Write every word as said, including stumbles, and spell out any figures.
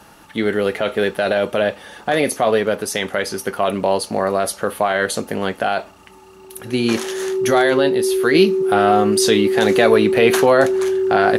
you would really calculate that out, but I, I think it's probably about the same price as the cotton balls, more or less, per fire, something like that. The dryer lint is free, um, so you kind of get what you pay for. Uh,